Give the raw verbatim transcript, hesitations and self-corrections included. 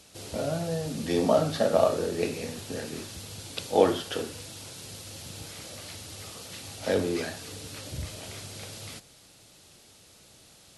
Uh, demons are always against that old story. Everywhere.